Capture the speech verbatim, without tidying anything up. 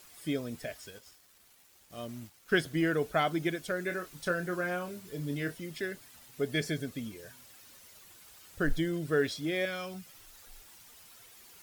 feeling Texas. Um, Chris Beard will probably get it turned turned around in the near future, but this isn't the year. Purdue versus Yale.